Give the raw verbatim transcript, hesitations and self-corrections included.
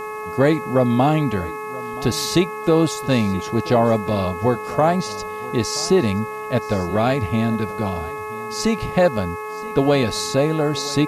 great reminder to seek those things which are above, where Christ is sitting at the right hand of God. Seek heaven the way a sailor seeks